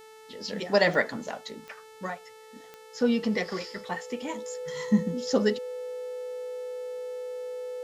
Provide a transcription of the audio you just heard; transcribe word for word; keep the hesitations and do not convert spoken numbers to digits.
or yeah. whatever it comes out to. Right. Yeah. So you can decorate your plastic hats so that you